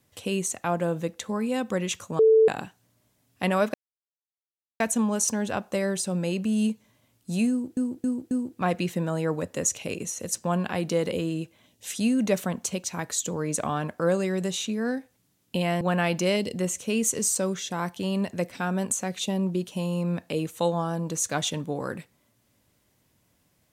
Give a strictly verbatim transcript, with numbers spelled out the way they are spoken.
case out of Victoria, British Columbia. I know I've got some listeners up there, so maybe you, you, you, you might be familiar with this case. It's one I did a few different TikTok stories on earlier this year. And when I did, this case is so shocking, the comment section became a full-on discussion board.